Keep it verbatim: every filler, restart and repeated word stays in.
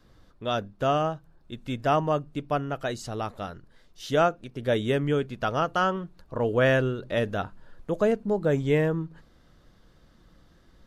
nga adda iti damag ti pannakaisalakan. Siyak iti gayemyo iti tangatang Roel Eda. No kayat mo gayem